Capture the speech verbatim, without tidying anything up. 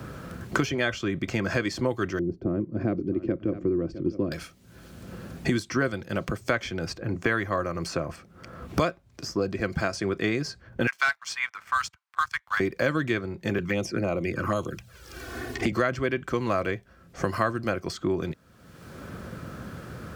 Cushing actually became a heavy smoker during this time, a habit that he kept up for the rest of his life. He was driven and a perfectionist and very hard on himself. But this led to him passing with A's, and in fact received the first perfect grade ever given in advanced anatomy at Harvard. He graduated cum laude from Harvard Medical School in